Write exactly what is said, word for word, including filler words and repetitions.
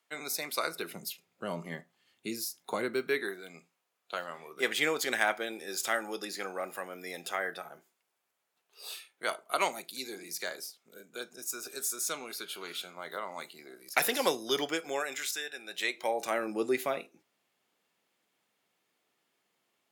in the same size difference realm here. He's quite a bit bigger than Tyron Woodley. Yeah, but you know what's going to happen is Tyron Woodley's going to run from him the entire time. Yeah, I don't like either of these guys. It's a, it's a similar situation. Like, I don't like either of these guys. I think I'm a little bit more interested in the Jake Paul-Tyron Woodley fight.